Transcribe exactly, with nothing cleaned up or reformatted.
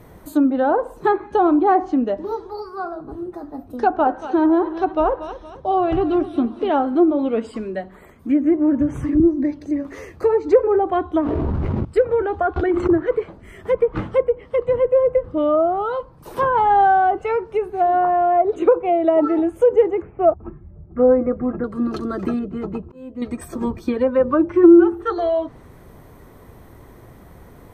Biraz. Heh, tamam gel şimdi. Bu buzdolabını kapatayım. Kapat. Kapat. Hı -hı, kapat. O öyle dursun. Birazdan olur o şimdi. Bizi burada suyumuz bekliyor. Koş cumburlop atla. Cumburlop atla içine. Hadi. Hadi. Hadi. Hadi. Hadi. Hadi. Hop. Ha, çok güzel. Çok eğlenceli. Sıcacık su. Böyle burada bunu buna değdirdik. Değdirdik soğuk yere ve bakın nasıl oldu.